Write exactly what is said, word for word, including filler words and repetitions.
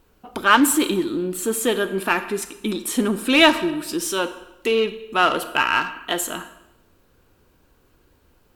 bremse ilden, så sætter den faktisk ild til nogle flere huse, så det var også bare, altså,